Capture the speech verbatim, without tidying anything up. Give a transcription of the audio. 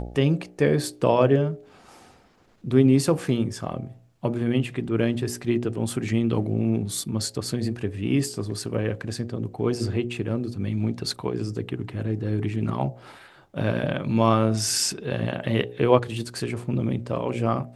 tem que ter a história do início ao fim, sabe? Obviamente que durante a escrita vão surgindo algumas situações imprevistas, você vai acrescentando coisas, retirando também muitas coisas daquilo que era a ideia original, é, mas é, eu acredito que seja fundamental já